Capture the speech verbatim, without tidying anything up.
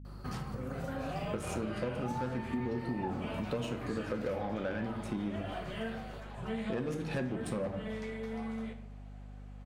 بس الفترة اللي فاتت دي برضه انتشر كده فجأة وعمل أغاني كتير، الناس بتحبه بصراحة.